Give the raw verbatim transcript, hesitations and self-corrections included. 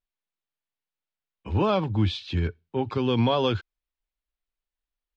В августе около малых